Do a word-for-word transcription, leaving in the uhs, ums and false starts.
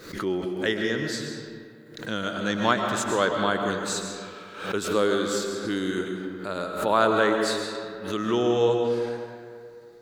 called aliens, uh, and they might describe migrants as those who uh, violate the law,